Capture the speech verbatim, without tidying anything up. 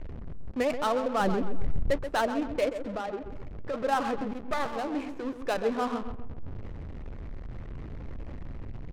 ਮੈਂ ਆਉਣ ਵਾਲੀ ਟਕਸਾਲੀ ਟੈਸਟ ਬਾਰੇ ਘਬਰਾਹਟ ਦੀ ਭਾਵਨਾ ਮਹਿਸੂਸ ਕਰ ਰਿਹਾ ਹਾਂ।